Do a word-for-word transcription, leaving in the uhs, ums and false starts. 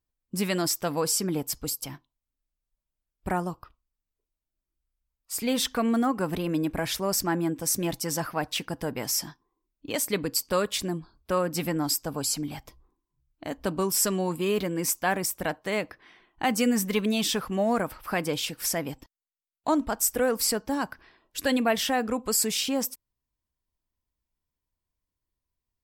девяносто восемь лет спустя. Пролог. Слишком много времени прошло с момента смерти захватчика Тобиаса. Если быть точным, то девяносто восемь лет. Это был самоуверенный старый стратег, один из древнейших моров, входящих в совет. Он подстроил все так, что небольшая группа существ